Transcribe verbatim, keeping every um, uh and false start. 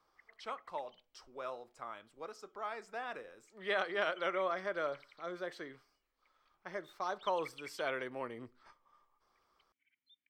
Chuck called twelve times. What a surprise that is. Yeah, yeah. No, no. I had a. I was actually. I had five calls this Saturday morning.